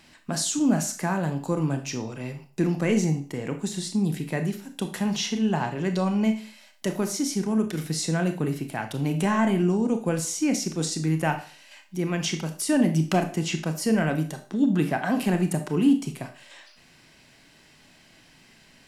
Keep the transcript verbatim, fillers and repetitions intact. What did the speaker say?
Ma su una scala ancora maggiore, per un paese intero, questo significa di fatto cancellare le donne da qualsiasi ruolo professionale qualificato, negare loro qualsiasi possibilità di emancipazione, di partecipazione alla vita pubblica, anche alla vita politica.